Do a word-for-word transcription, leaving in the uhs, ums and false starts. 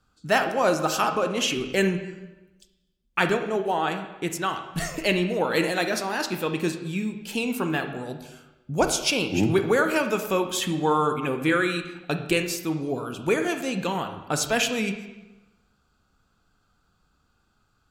That was the hot button issue. And I don't know why it's not anymore. And, and I guess I'll ask you, Phil, because you came from that world. What's changed? Mm-hmm. Where have the folks who were, you know, very against the wars, where have they gone? Especially